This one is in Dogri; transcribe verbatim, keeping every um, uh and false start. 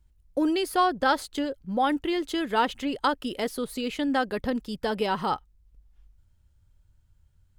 उन्नी सौ दस च मान्ट्रियल च राश्ट्री हाकी एसोसिएशन दा गठन कीता गेआ हा।